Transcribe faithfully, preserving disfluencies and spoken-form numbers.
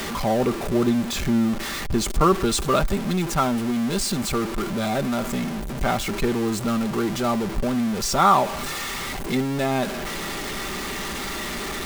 called according to his purpose. But I think many times we misinterpret that, and I think Pastor Kittle has done a great job of pointing this out, in that